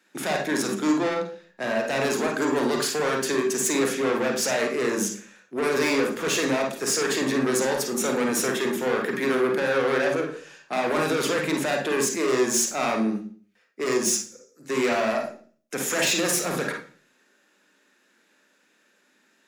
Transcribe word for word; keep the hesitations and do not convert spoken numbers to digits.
factors of Google. Uh, that is what Google looks for to, to see if your website is worthy of pushing up the search engine results when someone is searching for computer repair or whatever. Uh, one of those ranking factors is um, is the uh, the freshness of the